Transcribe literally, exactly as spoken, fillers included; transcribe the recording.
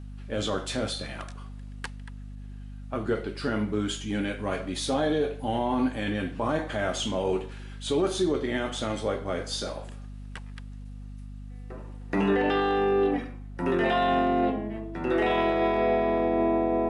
as our test amp. I've got the trim boost unit right beside it, on and in bypass mode. So let's see what the amp sounds like by itself.